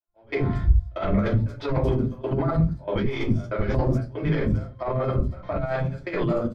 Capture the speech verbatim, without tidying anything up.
o bé amb realització en la votació automàtic, o bé a través del ple en directe, per preparar i fer la